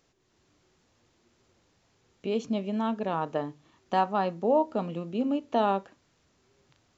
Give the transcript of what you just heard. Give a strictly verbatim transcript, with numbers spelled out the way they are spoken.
песня винограда давай боком любимый так